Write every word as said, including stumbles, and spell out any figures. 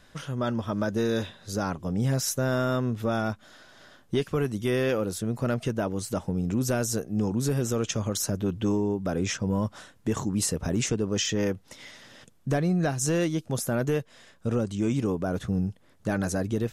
من محمد زرقامی هستم و یک بار دیگه آرزو میکنم که دوازدهمین روز از نوروز هزار و چهارصد و دو برای شما به خوبی سپری شده باشه. در این لحظه یک مستند رادیویی رو براتون در نظر گرفتم